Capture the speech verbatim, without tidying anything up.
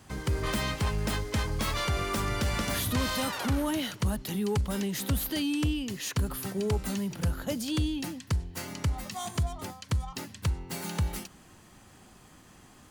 Что такое потрепанный, что стоишь, как вкопанный, проходи.